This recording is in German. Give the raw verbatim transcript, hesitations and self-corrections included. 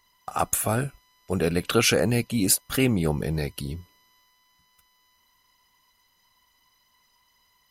Abfall und elektrische Energie ist Premium-Energie.